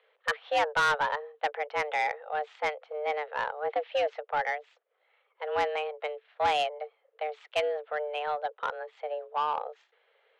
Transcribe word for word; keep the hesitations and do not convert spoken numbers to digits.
Achiababa, the pretender, was sent to Nineveh with a few supporters, and when they had been flayed, their skins were nailed upon the city walls.